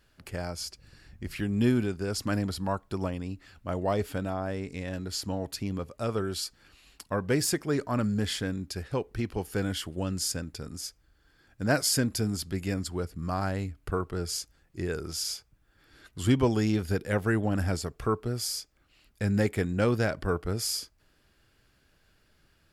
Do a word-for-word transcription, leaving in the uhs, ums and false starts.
podcast. If you're new to this, my name is Mark Delaney. My wife and I and a small team of others are basically on a mission to help people finish one sentence. And that sentence begins with, my purpose is. Because we believe that everyone has a purpose and they can know that purpose